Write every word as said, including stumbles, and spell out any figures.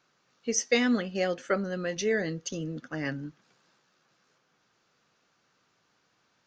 His family hailed from the Majeerteen clan.